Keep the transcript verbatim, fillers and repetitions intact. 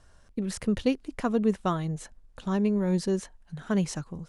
It was completely covered with vines, climbing roses and honeysuckles.